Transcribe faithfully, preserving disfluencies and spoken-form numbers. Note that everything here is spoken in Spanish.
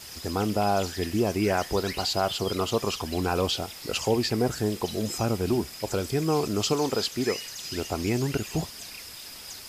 Demandas del día a día pueden pasar sobre nosotros como una losa. Los hobbies emergen como un faro de luz, ofreciendo no solo un respiro, sino también un refugio.